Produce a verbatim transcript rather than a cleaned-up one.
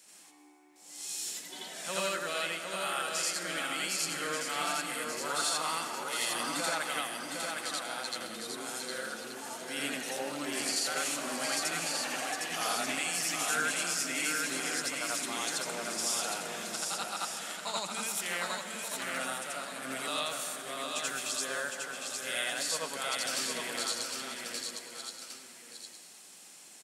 Hello, everybody. Uh, this is going to be an amazing Eurocon in Warsaw, and you got to come. You got to come. It's going to be over there. Being in Poland is special and amazing. Uh, amazing journeys, amazing leaders. We have lots of on this camera. And we love the churches there. And I just love what God's going to do.